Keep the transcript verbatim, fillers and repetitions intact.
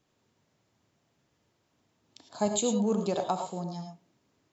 хочу бургер афоня